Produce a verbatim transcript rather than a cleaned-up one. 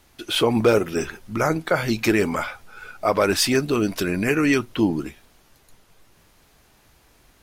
son verdes, blancas y cremas, apareciendo entre enero y octubre.